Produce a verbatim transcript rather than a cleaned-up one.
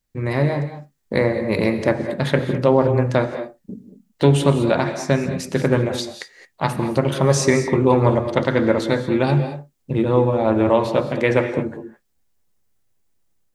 في النهاية آه، أنت في الآخر بتدور إن أنت توصل لأحسن استفادة لنفسك على مدار الخمس سنين كلهم ولا فترتك الدراسية كلها اللي هو دراسة بأجازة بكله.